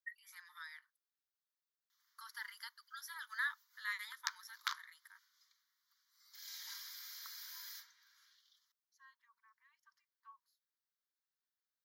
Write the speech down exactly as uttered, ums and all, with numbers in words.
Analicemos, a ver. Costa Rica, ¿tú conoces alguna playa famosa de Costa Rica? O sea, yo creo que he visto TikToks.